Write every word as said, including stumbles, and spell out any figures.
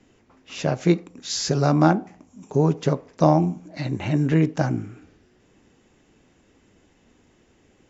Shaffiq Selamat, Goh Chok Tong and Henry Tan.